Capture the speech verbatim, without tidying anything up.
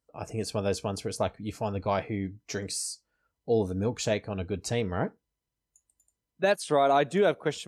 I think it's one of those ones where it's like you find the guy who drinks all of the milkshake on a good team, right? That's right. I do have question